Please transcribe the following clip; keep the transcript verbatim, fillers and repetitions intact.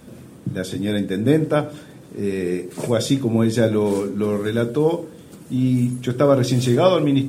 la señora intendenta, eh, fue así como ella lo, lo relató, y yo estaba recién llegado al ministerio.